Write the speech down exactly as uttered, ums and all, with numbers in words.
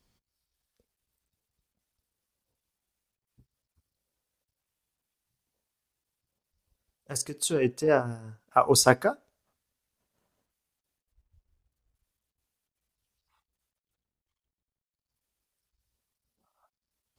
Est-ce que tu as été à, à Osaka?